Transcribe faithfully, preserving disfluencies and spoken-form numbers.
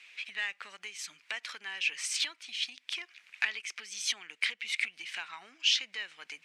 Il a accordé son patronage scientifique à l'exposition Le Crépuscule des pharaons, chef-d'œuvre des